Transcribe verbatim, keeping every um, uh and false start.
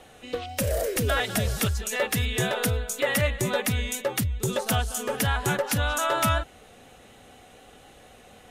नहीं सोचने दिया के गोरी तू ससुरा